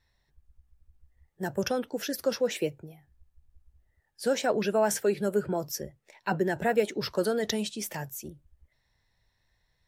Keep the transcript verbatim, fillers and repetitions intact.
Na początku wszystko szło świetnie. Zosia używała swoich nowych mocy, aby naprawiać uszkodzone części stacji.